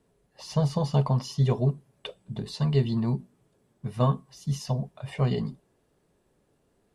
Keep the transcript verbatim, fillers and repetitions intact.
cinq cent cinquante-six route de Saint-Gavino, vingt, six cents à Furiani